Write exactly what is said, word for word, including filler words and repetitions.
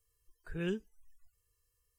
kød